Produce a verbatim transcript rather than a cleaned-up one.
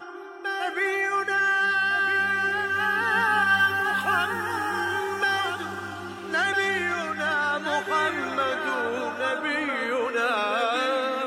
نبينا محمد نبينا